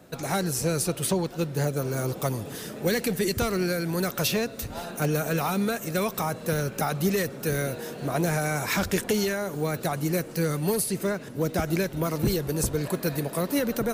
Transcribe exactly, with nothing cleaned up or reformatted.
الحال ستصوت ضد هذا القانون، ولكن في إطار المناقشات العامة إذا وقعت تعديلات معناها حقيقية وتعديلات منصفة وتعديلات مرضية بالنسبة للكتلة الديمقراطية بطبيعة